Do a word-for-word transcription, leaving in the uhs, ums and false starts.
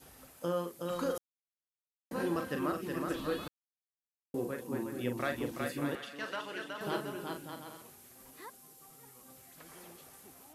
Тук математиката, което я прави в филма, че тя дава резултат.